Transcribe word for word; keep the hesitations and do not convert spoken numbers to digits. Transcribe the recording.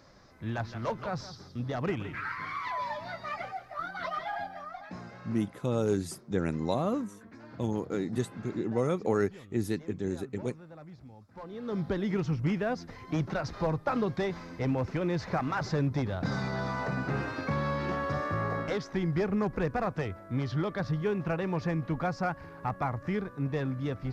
Las locas de abril. Because they're in love? Oh, uh, just or is it there's it, what? Poniendo en peligro sus vidas y transportándote emociones jamás sentidas. Este invierno prepárate, mis locas y yo entraremos en tu casa a partir del dieciséis